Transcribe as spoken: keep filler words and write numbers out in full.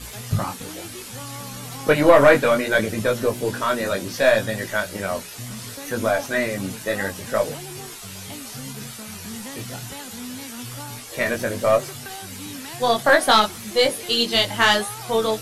profitable. But you are right, though. I mean, like, if he does go full Kanye, like you said, then you're kind of, you know, it's his last name, then you're into trouble. Candace, any thoughts? Well, first off, this agent has total